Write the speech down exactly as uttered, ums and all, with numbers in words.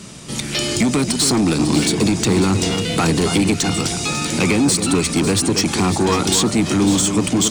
Hubert Sumlin und Eddie Taylor, beide E-Gitarre. Ergänzt durch die beste Chicagoer City Blues Rhythmus